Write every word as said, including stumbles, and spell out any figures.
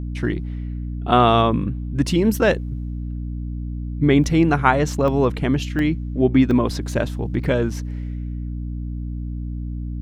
tree. Um, the teams that maintain the highest level of chemistry will be the most successful, because